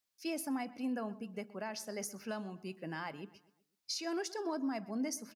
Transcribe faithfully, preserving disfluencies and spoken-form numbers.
fie să mai prindă un pic de curaj să le suflăm un pic în aripi. Și eu nu știu mod mai bun de suflat